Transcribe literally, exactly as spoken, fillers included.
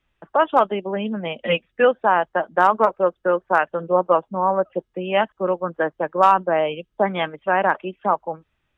Pašvaldība līmenī Rīgas pilsēta, Daugavpils pilsēta un Dobels novads ir tie, kur ugunsdzēsēji glābēji saņēma visvairāk izsaukumu.